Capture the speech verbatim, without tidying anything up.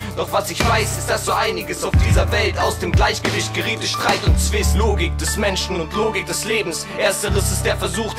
Doch was ich weiß, ist, dass so einiges auf dieser Welt aus dem Gleichgewicht geriet durch Streit und Zwist. Logik des Menschen und Logik des Lebens. Ersteres ist der Versuch,